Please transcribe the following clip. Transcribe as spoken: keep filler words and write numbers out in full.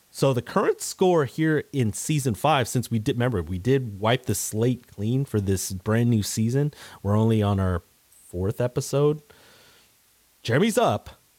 So the current score here in season five, since we did, remember, we did wipe the slate clean for this brand new season. We're only on our fourth episode. Jeremy's up